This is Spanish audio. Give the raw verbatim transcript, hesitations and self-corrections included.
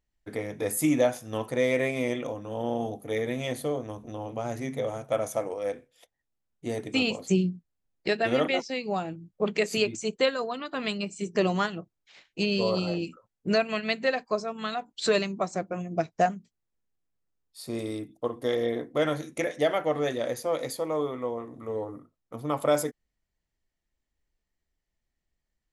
que decidas no creer en él o no creer en eso, no, no vas a decir que vas a estar a salvo de él y ese tipo de Sí, cosas. sí. Yo Yo también creo que pienso igual, porque si sí, existe lo bueno, también existe lo malo. Y correcto. normalmente las cosas malas suelen pasar también bastante. Sí, porque, bueno, sí, cre- ya me acordé ya, eso, eso lo, lo, lo- es una frase